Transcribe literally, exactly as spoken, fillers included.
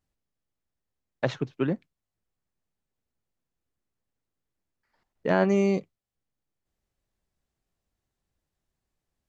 ايش كنت بتقول ايه؟ يعني